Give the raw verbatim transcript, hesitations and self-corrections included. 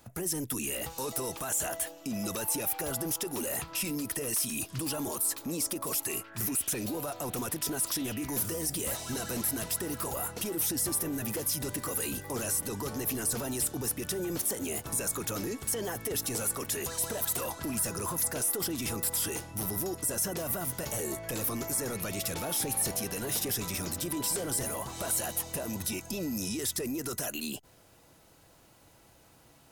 Prezentuje oto Passat. Innowacja w każdym szczególe. Silnik T S I, duża moc, niskie koszty. Dwusprzęgłowa automatyczna skrzynia biegów D S G. Napęd na cztery koła. Pierwszy system nawigacji dotykowej oraz dogodne finansowanie z ubezpieczeniem w cenie. Zaskoczony? Cena też Cię zaskoczy. Sprawdź to. Ulica Grochowska sto sześćdziesiąt trzy. w w w kropka zasada waw kropka p l. Telefon zero dwadzieścia dwa sześćset jedenaście sześćdziesiąt dziewięć zero zero. Passat. Tam, gdzie inni jeszcze nie dotarli.